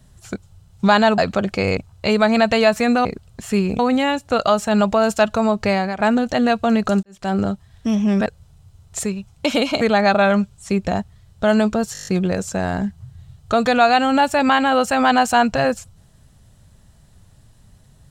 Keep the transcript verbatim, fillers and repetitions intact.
van al... Porque imagínate yo haciendo sí, uñas, to, o sea, no puedo estar como que agarrando el teléfono y contestando. Uh-huh. Pero, sí, si la agarraron cita. Pero no es posible, o sea... Con que lo hagan una semana, dos semanas antes...